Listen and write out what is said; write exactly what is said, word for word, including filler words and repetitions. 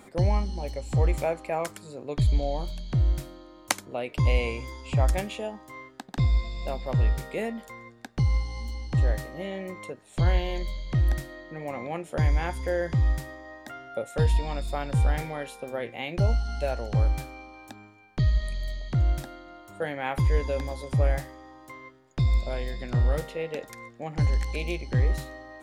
one, like a forty-five cal, because it looks more like a shotgun shell. That'll probably be good. Drag it into the frame. You're gonna want it one frame after, but first you want to find a frame where it's the right angle. That'll work. Frame after the muzzle flare, uh, you're gonna rotate it one hundred eighty degrees.